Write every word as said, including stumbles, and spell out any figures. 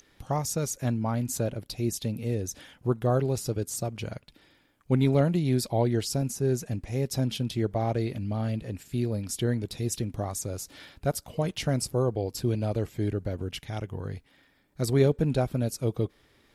process and mindset of tasting is, regardless of its subject. When you learn to use all your senses and pay attention to your body and mind and feelings during the tasting process, that's quite transferable to another food or beverage category. As we open Definite's Oko